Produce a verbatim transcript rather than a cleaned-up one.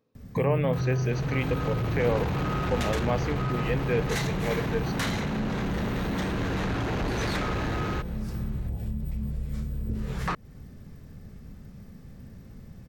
Cronos es descrito por Theor como el más influyente de los señores del sur.